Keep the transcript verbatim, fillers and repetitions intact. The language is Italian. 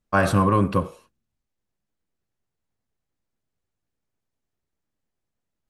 Vai, sono pronto.